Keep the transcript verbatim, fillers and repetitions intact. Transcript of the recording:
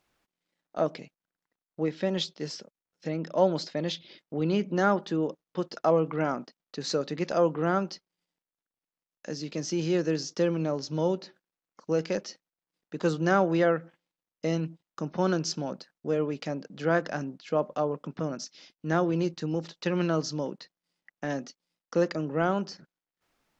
Okay, we finished this thing, almost finished. We need now to put our ground. To so to get our ground, as you can see here, there's terminals mode. Click it, because now we are in components mode where we can drag and drop our components. Now we need to move to terminals mode and click on ground,